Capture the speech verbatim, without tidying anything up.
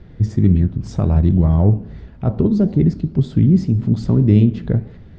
recebimento de salário igual a todos aqueles que possuíssem função idêntica